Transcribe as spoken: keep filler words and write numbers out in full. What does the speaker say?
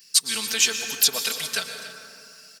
Uvědomte, že pokud třeba trpíte,